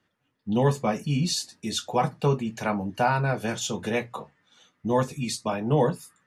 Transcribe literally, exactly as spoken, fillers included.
North by east is Quarto di Tramontana verso Greco; northeast by north